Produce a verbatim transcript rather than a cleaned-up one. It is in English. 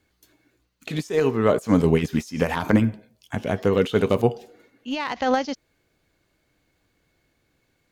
Could you say a little bit about some of the ways we see that happening at, at the legislative level? Yeah, at the legislative